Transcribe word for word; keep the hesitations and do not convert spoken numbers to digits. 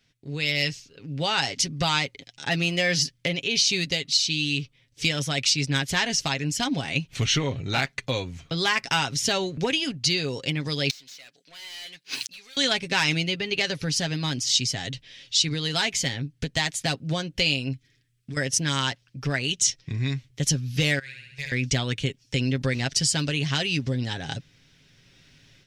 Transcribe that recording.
with what, but I mean, there's an issue that she feels like she's not satisfied in some way. For sure. Lack of. Lack of. So what do you do in a relationship when you really like a guy? I mean, they've been together for seven months, she said. She really likes him, but that's that one thing where it's not great. Mm-hmm. That's a very, very delicate thing to bring up to somebody. How do you bring that up?